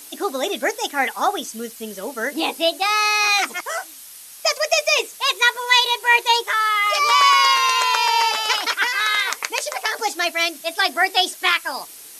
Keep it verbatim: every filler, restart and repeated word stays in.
A cool belated birthday card always smooths things over. Yes, it does! That's what this is! It's a belated birthday card! Yay! Mission accomplished, my friend. It's like birthday spackle.